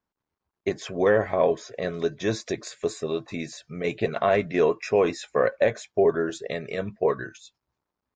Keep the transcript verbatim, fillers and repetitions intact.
Its warehouse and logistics facilities make an ideal choice for exporters and importers.